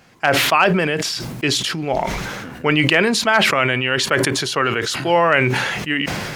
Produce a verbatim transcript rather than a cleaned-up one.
at five minutes is too long. When you get in Smash Run and you're expected to sort of explore and you're